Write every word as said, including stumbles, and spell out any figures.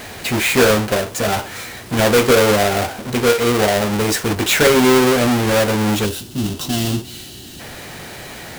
too sure, but uh, you know, they go uh, they go AWOL and basically betray you, and you know, then you just you know, claim.